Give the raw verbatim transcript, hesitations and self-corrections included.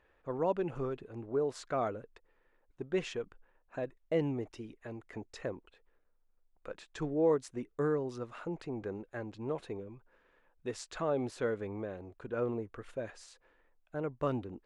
For Robin Hood and Will Scarlet, the bishop had enmity and contempt, but towards the Earls of Huntingdon and Nottingham, this time-serving man could only profess an abundant